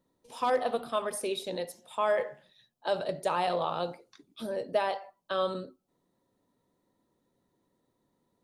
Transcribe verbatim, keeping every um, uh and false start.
part of a conversation. It's part of a dialogue that um,